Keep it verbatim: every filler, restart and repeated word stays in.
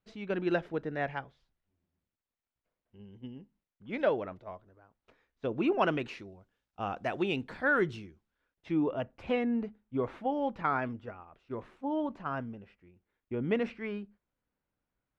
are you going to be left with in that house? Mm-hmm. You know what I'm talking about. So we want to make sure uh, that we encourage you to attend your full-time jobs, your full-time ministry, your ministry